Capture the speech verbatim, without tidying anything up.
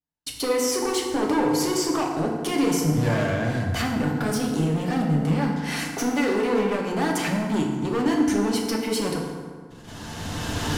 십 절에 쓰고 싶어도 쓸 수가 없게 되었습니다. 네. 단 몇 가지 예외가 있는데요. 군대 의료 인력이나 장비, 이거는 붉은 십자 표시에도